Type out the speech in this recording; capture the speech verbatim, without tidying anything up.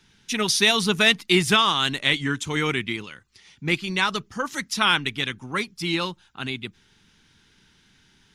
National sales event is on at your Toyota dealer, making now the perfect time to get a great deal on a